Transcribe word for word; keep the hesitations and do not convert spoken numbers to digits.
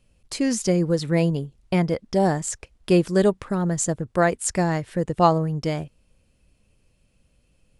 Tuesday was rainy, and at dusk gave little promise of a bright sky for the following day.